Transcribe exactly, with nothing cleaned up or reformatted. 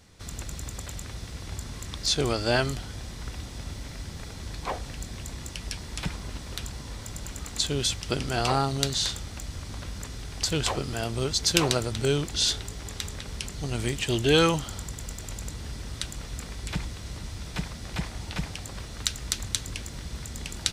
Two of them. Two split mail armors. Two split mail boots. Two leather boots. One of each will do.